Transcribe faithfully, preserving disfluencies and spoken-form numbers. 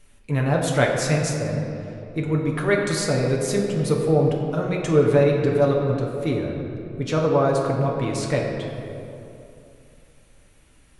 In an abstract sense, then, it would be correct to say that symptoms are formed only to evade development of fear, which otherwise could not be escaped.